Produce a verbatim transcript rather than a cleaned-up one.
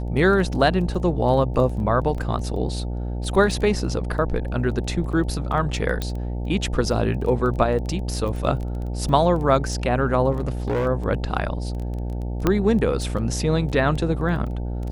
Mirrors led into the wall above marble consoles, square spaces of carpet under the two groups of armchairs, each presided over by a deep sofa, smaller rugs scattered all over the floor of red tiles. Three windows from the ceiling down to the ground,